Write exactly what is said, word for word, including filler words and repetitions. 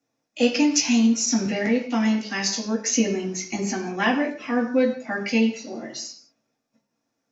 It contains some very fine plasterwork ceilings and some elaborate hardwood parquet floors.